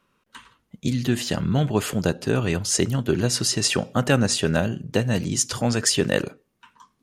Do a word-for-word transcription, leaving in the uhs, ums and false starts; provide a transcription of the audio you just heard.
Il devient membre fondateur et enseignant de l'Association internationale d'analyse transactionnelle.